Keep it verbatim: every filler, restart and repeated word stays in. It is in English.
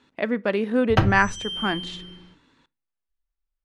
Everybody, who did Master punch?